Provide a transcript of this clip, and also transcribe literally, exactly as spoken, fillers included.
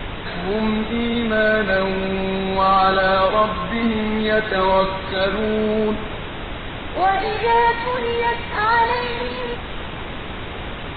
هم إيمانا وعلى ربهم يتوكلون وإذا تليت عليهم